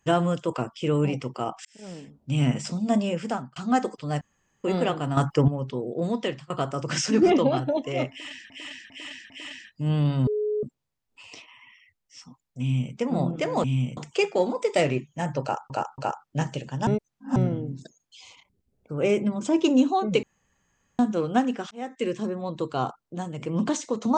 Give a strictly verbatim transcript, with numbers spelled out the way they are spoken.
グラムとかキロ売りとか、うん。ねえ、そんなに普段考えたことない、これいくらかうん。なって思うと、思ったより高かったとかそういうこともあって、うん、そうね。でも、でもうん。ね、結構思ってたよりなんとか、か、か、なってるかな。うん。うん。そうえ、でも最近日本って、なんだろう、何か流行ってる食べ物とか、なんだっけ、昔こう